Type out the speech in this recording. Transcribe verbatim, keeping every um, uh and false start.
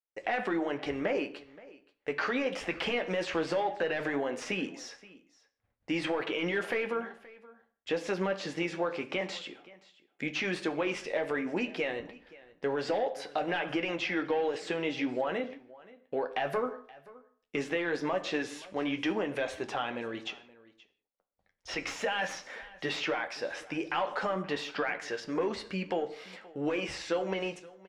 everyone can make that creates the can't-miss result that everyone sees. These work in your favor just as much as these work against you. If you choose to waste every weekend, the result of not getting to your goal as soon as you wanted, or ever, is there as much as when you do invest the time and reach it. Success distracts us. The outcome distracts us. Most people waste so many